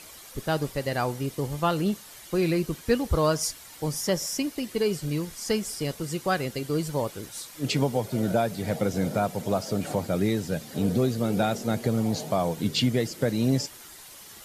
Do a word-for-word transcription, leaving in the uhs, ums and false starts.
O deputado federal Vitor Valim foi eleito pelo P R O S com sessenta e três mil seiscentos e quarenta e dois votos. Eu tive a oportunidade de representar a população de Fortaleza em dois mandatos na Câmara Municipal e tive a experiência